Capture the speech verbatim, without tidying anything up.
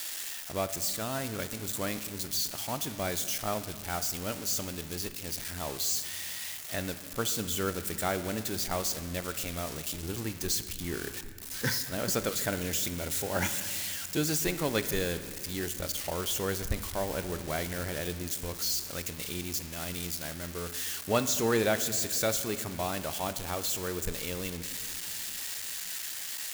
about this guy who I think was going, he was haunted by his childhood past, and he went with someone to visit his house. And the person observed that the guy went into his house and never came out, like he literally disappeared. And I always thought that was kind of an interesting metaphor. There was this thing called like the, the year's best horror stories. I think Carl Edward Wagner had edited these books like in the eighties and nineties, and I remember one story that actually successfully combined a haunted house story with an alien. And